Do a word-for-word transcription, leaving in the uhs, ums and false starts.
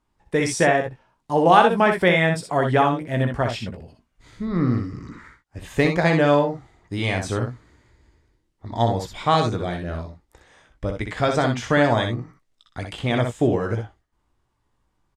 They said, a lot of my fans are young and impressionable. Hmm. I think I know the answer. I'm almost positive I know. But because I'm trailing, I can't afford